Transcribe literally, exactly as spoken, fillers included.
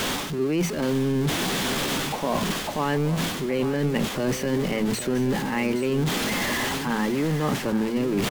Louis Ng Kok Kwang, Raymond McPherson, and Soon Ai Ling. Are you not familiar with